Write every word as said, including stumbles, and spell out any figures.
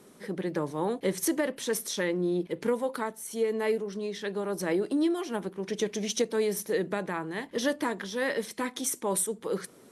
hybrydową, w cyberprzestrzeni, prowokacje najróżniejszego rodzaju i nie można wykluczyć, oczywiście to jest badane, że także w taki sposób